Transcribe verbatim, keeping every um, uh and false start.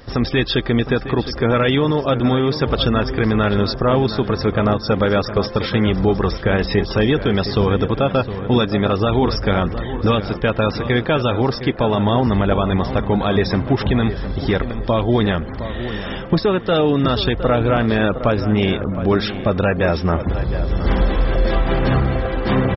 Сам слідчий комітет Крупського району адмовився починати кримінальну справу супраць выканаўцы абавязкаў старшыні Бобрыўскага сельсавету і мясцовага дэпутата Владзіміра Загорскага. двадцать пятого сакавіка Загорскі паламаў намаляваны мастаком Алесем Пушкіным герб «Пагоня». Усё гэта ў нашай праграме пазней больш падрабязна.